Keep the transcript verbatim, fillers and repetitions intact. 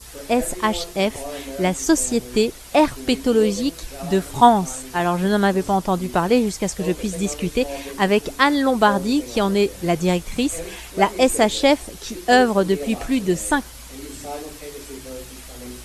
S H F, la Société herpétologique de France. Alors je n'en avais pas entendu parler jusqu'à ce que je puisse discuter avec Anne Lombardi qui en est la directrice, la S H F qui œuvre depuis plus de cinq